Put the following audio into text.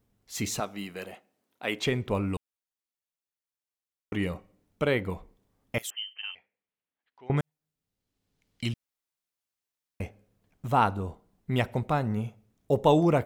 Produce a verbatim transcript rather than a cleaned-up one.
Si sa vivere. Hai cento all'ora. Prego. È su te. Come? Il... Vado. Mi accompagni? Ho paura che...